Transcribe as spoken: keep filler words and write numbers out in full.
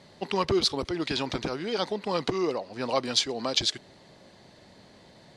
Raconte-nous un peu, parce qu'on n'a pas eu l'occasion de t'interviewer, raconte-nous un peu, alors on reviendra bien sûr au match, est-ce que